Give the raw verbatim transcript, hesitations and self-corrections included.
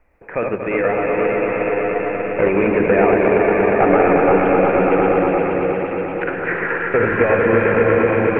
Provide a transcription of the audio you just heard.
Because of their they went about among us. This is God's word.